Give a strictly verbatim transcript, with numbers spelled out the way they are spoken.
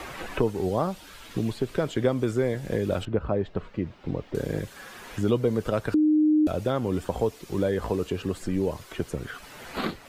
טוב או רע. הוא מוסיף כאן שגם בזה להשגחה יש תפקיד. זאת אומרת, זה לא באמת רק האדם, או לפחות אולי יכול להיות שיש לו סיוע כשצריך.